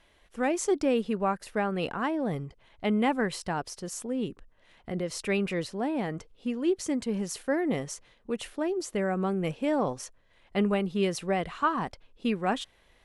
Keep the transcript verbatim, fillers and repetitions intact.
Thrice a day he walks round the island and never stops to sleep. And if strangers land, he leaps into his furnace, which flames there among the hills. And when he is red hot, he rushes